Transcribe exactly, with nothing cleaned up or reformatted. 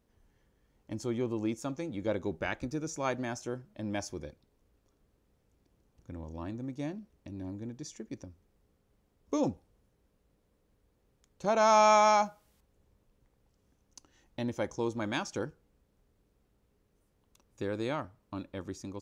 And so you'll delete something, you got to go back into the slide master and mess with it. I'm going to align them again, and now I'm going to distribute them. Boom! Ta-da! And if I close my master, there they are on every single